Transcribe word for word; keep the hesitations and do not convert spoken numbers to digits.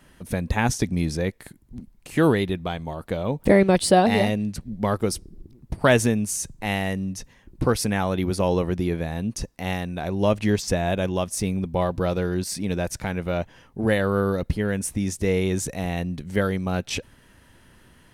fantastic music curated by Marco. Very much so. And yeah. Marco's presence and personality was all over the event, and I loved your set. I loved seeing the Barr Brothers. You know, that's kind of a rarer appearance these days, and very much